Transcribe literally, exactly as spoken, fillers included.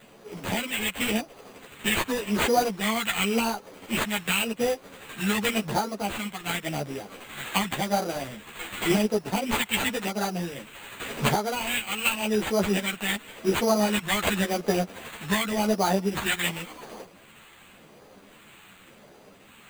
धर्म एक ही है, इसको ईश्वर गॉड अल्लाह इसमें डाल के लोगों ने धर्म का संप्रदाय बना दिया और झगड़ रहे हैं। नहीं तो धर्म से किसी को झगड़ा नहीं है। झगड़ा है अल्लाह वाले ईश्वर से झगड़ते हैं, ईश्वर वाले गॉड से झगड़ते हैं, गॉड वाले वाहिगुरु से झगड़ेंगे।